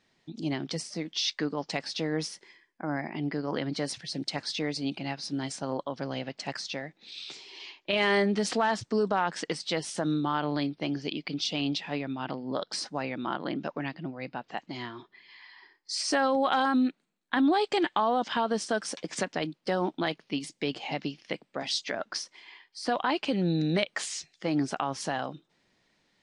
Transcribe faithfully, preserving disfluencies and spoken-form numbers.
you know, just search Google textures or and Google images for some textures, and you can have some nice little overlay of a texture. And this last blue box is just some modeling things that you can change how your model looks while you're modeling, but we're not going to worry about that now. So um, I'm liking all of how this looks, except I don't like these big, heavy, thick brush strokes. So I can mix things also.